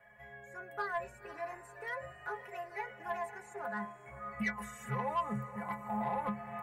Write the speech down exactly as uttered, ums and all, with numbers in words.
Som bare spiller en stund om kvelden når jeg skal sove. Jaså, jaha.